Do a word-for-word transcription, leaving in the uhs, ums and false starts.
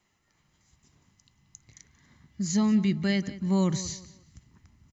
zombie bad worse